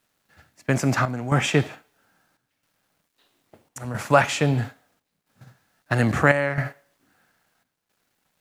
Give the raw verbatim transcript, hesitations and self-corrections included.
spend some time in worship and reflection and in prayer.